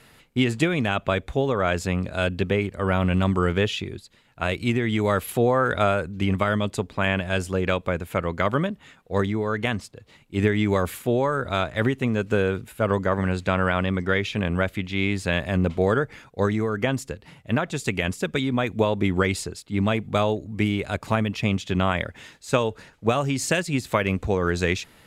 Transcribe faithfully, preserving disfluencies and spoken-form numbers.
He is doing that by polarizing a debate around a number of issues. Uh, either you are for uh, the environmental plan as laid out by the federal government, or you are against it. Either you are for uh, everything that the federal government has done around immigration and refugees and, and the border, or you are against it. And not just against it, but you might well be racist. You might well be a climate change denier. So while he says he's fighting polarization,